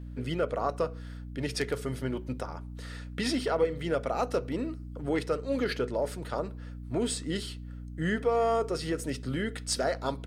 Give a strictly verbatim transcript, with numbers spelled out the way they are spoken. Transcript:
Wiener Prater bin ich circa fünf Minuten da. Bis ich aber im Wiener Prater bin, wo ich dann ungestört laufen kann, muss ich über, dass ich jetzt nicht lüge, zwei Ampeln